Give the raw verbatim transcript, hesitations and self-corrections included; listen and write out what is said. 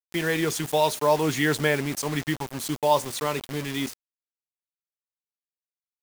Radio Sioux Falls for all those years, man, to meet so many people from Sioux Falls and the surrounding communities.